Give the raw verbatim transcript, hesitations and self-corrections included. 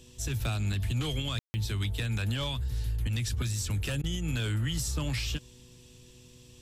ses fans. Et puis Noron accueille ce week-end à Niort une exposition canine, huit cents chiens